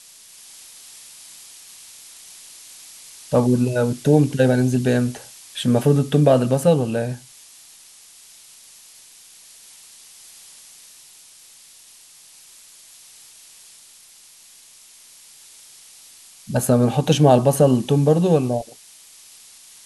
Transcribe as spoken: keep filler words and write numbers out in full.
طب وال- والثوم طيب هننزل بيه امتى؟ مش المفروض الثوم بعد البصل ولا ايه؟ بس ما بنحطش مع البصل الثوم برضو ولا؟